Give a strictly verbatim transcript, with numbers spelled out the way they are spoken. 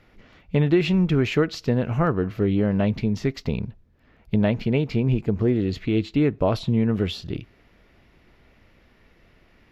in addition to a short stint at Harvard for a year in nineteen sixteen. In nineteen eighteen, he completed his P H D at Boston University.